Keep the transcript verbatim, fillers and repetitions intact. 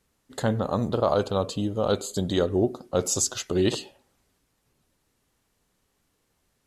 Keine andere Alternative als den Dialog, als das Gespräch?